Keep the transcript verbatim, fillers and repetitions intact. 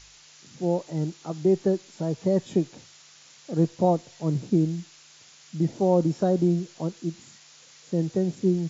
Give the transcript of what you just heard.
for an updated psychiatric report on him before deciding on its sentencing